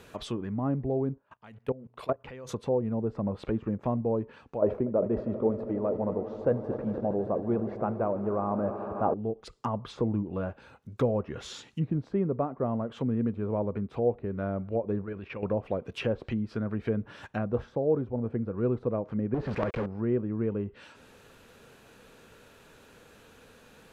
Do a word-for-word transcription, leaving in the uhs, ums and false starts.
absolutely mind-blowing. I don't collect Chaos at all, you know this, I'm a Space Marine fanboy, but I think that this is going to be like one of those centerpiece models that really stand out in your army, that looks absolutely gorgeous. You can see in the background, like some of the images while I've been talking, um, what they really showed off, like the chest piece and everything. Uh, the sword is one of the things that really stood out for me. This is like a really, really...